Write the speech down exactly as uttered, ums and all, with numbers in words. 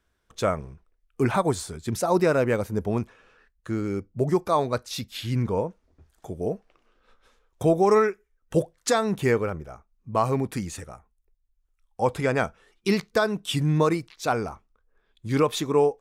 장을 하고 있었어요. 지금 사우디아라비아 같은 데 보면 그 목욕 가운 같이 긴 거 그거 그거를 복장 개혁을 합니다. 마흐무트 이 세가. 어떻게 하냐? 일단 긴 머리 잘라. 유럽식으로